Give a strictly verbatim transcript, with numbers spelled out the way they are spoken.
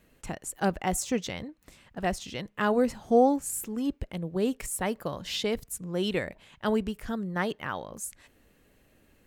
of estrogen, of estrogen, our whole sleep and wake cycle shifts later and we become night owls.